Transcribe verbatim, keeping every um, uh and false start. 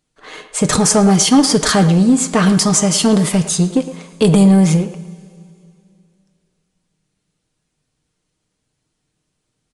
Ces transformations se traduisent par une sensation de fatigue et des nausées.